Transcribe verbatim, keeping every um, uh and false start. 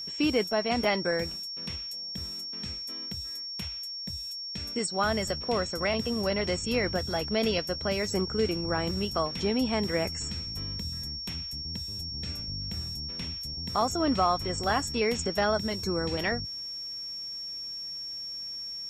defeated by Vandenberg. Zwan is of course a ranking winner this year, but like many of the players including Ryan Meikle, Jimi Hendrix, also involved is last year's development tour winner,